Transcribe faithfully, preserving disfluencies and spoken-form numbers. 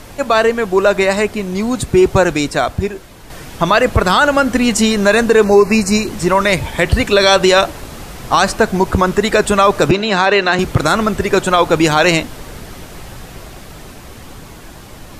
के बारे में बोला गया है कि न्यूज़पेपर बेचा। फिर हमारे प्रधानमंत्री जी नरेंद्र मोदी जी जिन्होंने हैट्रिक लगा दिया, आज तक मुख्यमंत्री का चुनाव कभी नहीं हारे, ना ही प्रधानमंत्री का चुनाव कभी हारे हैं।